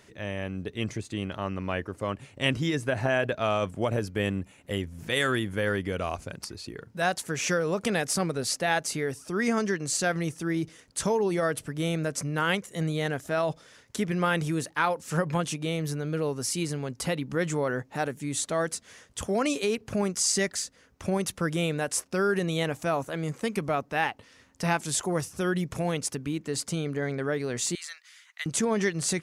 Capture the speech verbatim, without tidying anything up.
and interesting on the microphone. And he is the head of what has been a very, very good offense this year. That's for sure. Looking at some of the stats here, three hundred seventy-three total yards per game. That's ninth in the N F L. Keep in mind he was out for a bunch of games in the middle of the season when Teddy Bridgewater had a few starts. twenty-eight point six points per game. That's third in the N F L. I mean, think about that, to have to score thirty points to beat this team during the regular season. And two hundred sixty